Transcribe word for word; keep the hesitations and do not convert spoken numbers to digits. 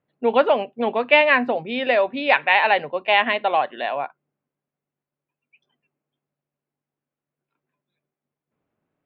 หนูก็ส่งหนูก็แก้งานส่งพี่เร็วพี่อยากได้อะไรหนูก็แก้ให้ตลอดอยู่แล้วอะ